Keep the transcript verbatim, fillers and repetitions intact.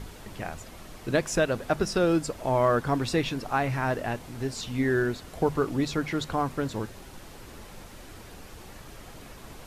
Cast. The next set of episodes are conversations I had at this year's Corporate Researchers Conference, or